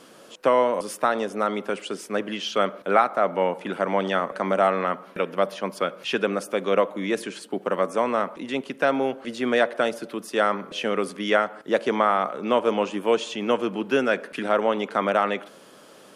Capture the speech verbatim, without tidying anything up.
To zostanie z nami też przez najbliższe lata, bo Filharmonia Kameralna od dwa tysiące siedemnastego roku jest już współprowadzona i dzięki temu widzimy, jak ta instytucja się rozwija, jakie ma nowe możliwości, nowy budynek Filharmonii Kameralnej.